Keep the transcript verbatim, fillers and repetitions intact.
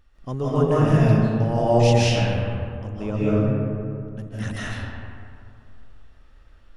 On the one hand, all shadow, on the other, an end.